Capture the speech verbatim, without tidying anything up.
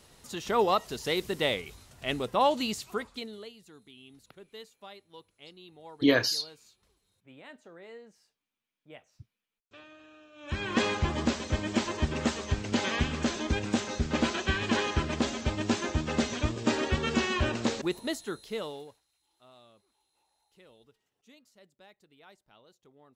to show up to save the day. And with all these freaking laser beams, could this fight look any more ridiculous? Yes. The answer is yes. With Mister Kill, uh, killed, Jinx heads back to the Ice Palace to warn